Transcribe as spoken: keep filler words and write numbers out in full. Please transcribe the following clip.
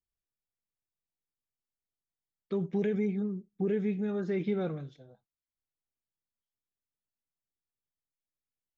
तो पूरे वीक पूरे वीक में बस एक ही बार मिलता है?